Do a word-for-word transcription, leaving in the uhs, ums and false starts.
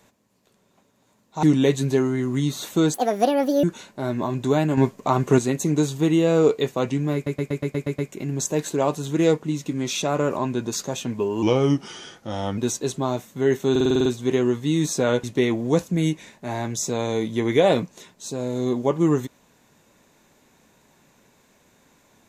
Hi, Legendary Reef's first ever video review. Um, I'm Dwayne. I'm, I'm presenting this video. If I do make, make, make, make, make any mistakes throughout this video, please give me a shout out on the discussion below. Um, this is my very first video review, so please bear with me. Um, so here we go. So what we review.